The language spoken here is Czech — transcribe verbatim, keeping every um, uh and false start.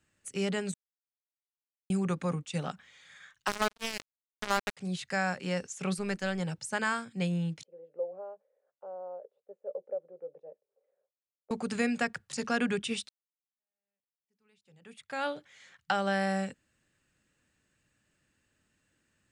jeden z knihu doporučila. A hlavně ta knížka je srozumitelně napsaná, není příliš dlouhá a čte se opravdu dobře. Pokud vím, tak překladu do češtiny titul ještě nedočkal, ale